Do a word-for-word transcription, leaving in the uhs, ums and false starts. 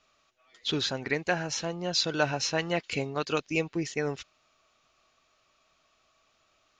Sus sangrientas hazañas son las hazañas que en otro tiempo hicieron famoso al Imperio.